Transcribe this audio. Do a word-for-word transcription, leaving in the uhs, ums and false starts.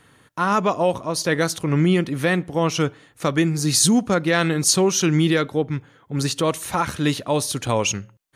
aber auch aus der Gastronomie- und Eventbranche verbinden sich super gerne in Social-Media-Gruppen, um sich dort fachlich auszutauschen.